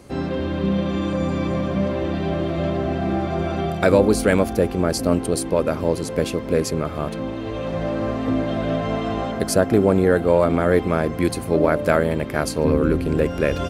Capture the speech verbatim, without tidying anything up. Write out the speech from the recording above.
I've always dreamed of taking my stunt to a spot that holds a special place in my heart. Exactly one year ago, I married my beautiful wife Daria in a castle overlooking Lake Bled.